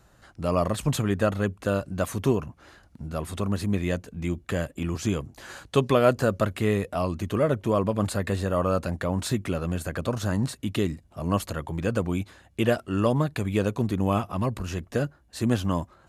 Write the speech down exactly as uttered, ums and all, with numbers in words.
De la responsabilitat repte de futur. Del futur més immediat diu que il·lusió. Tot plegat perquè el titular actual va pensar que ja era hora de tancar un cicle de més de catorze anys i que ell, el nostre convidat d'avui, era l'home que havia de continuar amb el projecte, si més no,